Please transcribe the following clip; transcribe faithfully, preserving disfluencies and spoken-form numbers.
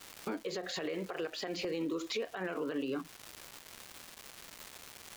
és excel·lent per l'absència d'indústria en la rodalia.